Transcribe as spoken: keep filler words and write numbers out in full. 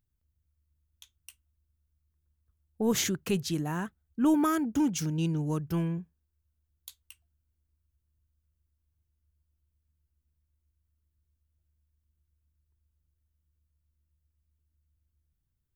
Oṣù kejìlá ló máa ń dùn jù nínú ọdún.